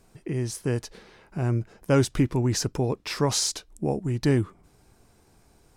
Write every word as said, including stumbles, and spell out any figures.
is that um, those people we support trust what we do.